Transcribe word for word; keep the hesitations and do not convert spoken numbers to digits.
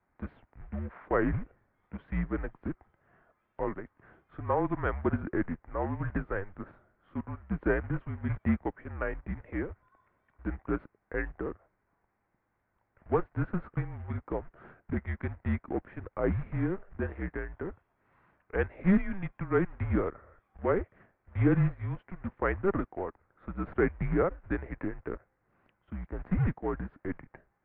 this two files to save and exit. Alright, so now the member is edit. Now we will design this. So to design this, we will take option nineteen here, then press enter. Once this screen will come, like you can take option I here, then hit enter, and here you need to write D R. Why? D R is used to define the record. So just write D R, then hit enter. So you can see record is edit.